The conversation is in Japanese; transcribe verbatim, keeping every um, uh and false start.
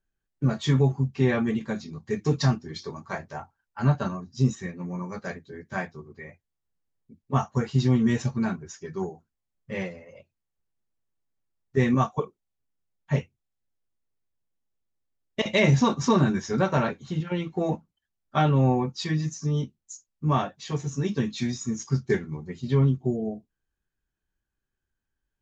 今、中国系アメリカ人のテッド・チャンという人が書いた、あなたの人生の物語というタイトルで、まあ、これ非常に名作なんですけど、えー、で、まあ、これ、はい。え、え、そう、そうなんですよ。だから非常にこう、あの、忠実に、まあ、小説の意図に忠実に作ってるので、非常にこ